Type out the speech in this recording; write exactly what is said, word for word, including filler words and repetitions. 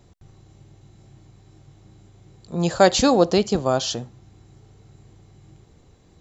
не хочу вот эти ваши